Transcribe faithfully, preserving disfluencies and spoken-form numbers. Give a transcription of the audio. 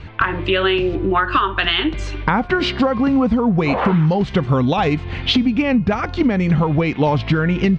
I'm feeling more confident. After struggling with her weight for most of her life, she began documenting her weight loss journey in